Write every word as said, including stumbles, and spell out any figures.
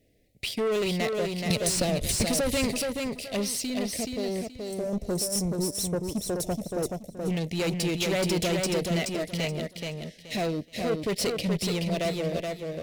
purely networking itself, because I think I think I've seen a couple forum posts and groups where people talk about, you know, the idea, dreaded idea of networking, how corporate it can be and whatever.